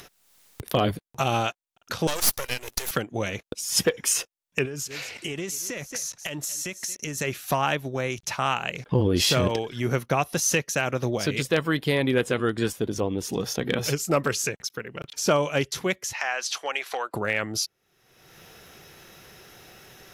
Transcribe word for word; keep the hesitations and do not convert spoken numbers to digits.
Five. Uh, close, but in a different way. Six. It is. It is six, and six is a five-way tie. Holy shit! So you have got the six out of the way. So just every candy that's ever existed is on this list, I guess. It's number six, pretty much. So a Twix has twenty-four grams.